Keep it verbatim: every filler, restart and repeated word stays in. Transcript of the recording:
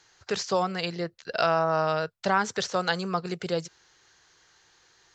персоны или т а, трансперсоны, они могли переоде